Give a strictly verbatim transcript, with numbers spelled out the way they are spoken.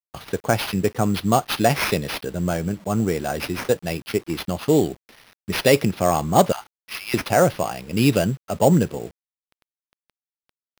the question becomes much less sinister the moment one realizes that nature is not all. Mistaken for our mother, she is terrifying and even abominable.